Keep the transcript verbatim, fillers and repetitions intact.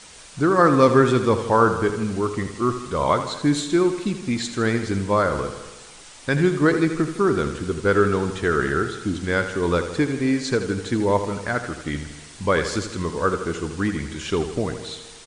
There are lovers of the hard-bitten working earth dogs who still keep these strains inviolate, and who greatly prefer them to the better-known terriers whose natural activities have been too often atrophied by a system of artificial breeding to show points.